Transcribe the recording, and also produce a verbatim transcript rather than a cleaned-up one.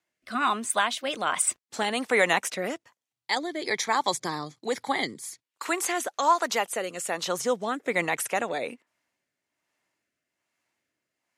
com slash weight loss. Planning for your next trip? Elevate your travel style with Quince. Quince has all the jet-setting essentials you'll want for your next getaway.